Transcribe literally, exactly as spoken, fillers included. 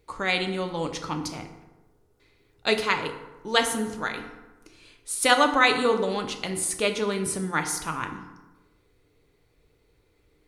creating your launch content. Okay, lesson three. Celebrate your launch and schedule in some rest time.